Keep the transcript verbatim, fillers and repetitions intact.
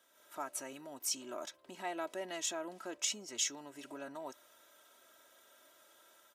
fața emoțiilor. Mihaela Pene își aruncă cincizeci și unu virgulă nouă